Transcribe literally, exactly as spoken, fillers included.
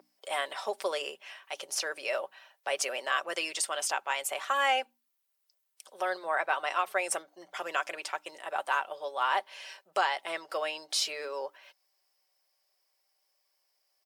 And hopefully I can serve you by doing that. Whether you just want to stop by and say hi, learn more about my offerings. I'm probably not going to be talking about that a whole lot, but I am going to